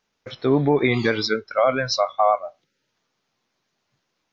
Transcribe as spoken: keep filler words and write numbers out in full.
Vertubo in der zentralen Sahara.